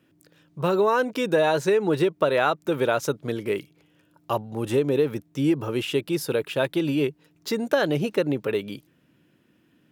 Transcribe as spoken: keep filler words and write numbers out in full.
भगवान की दया से मुझे पर्याप्त विरासत मिल गई। अब मुझे मेरे वित्तीय भविष्य की सुरक्षा के लिए चिंता नहीं करनी पड़ेगी।